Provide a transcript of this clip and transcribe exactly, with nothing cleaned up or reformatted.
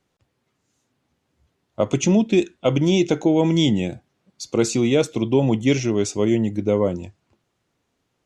«А почему ты об ней такого мнения?» – спросил я, с трудом удерживая свое негодование.